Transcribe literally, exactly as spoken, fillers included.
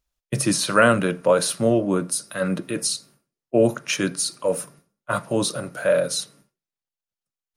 It is surrounded by small woods and its orchards of apples and pears.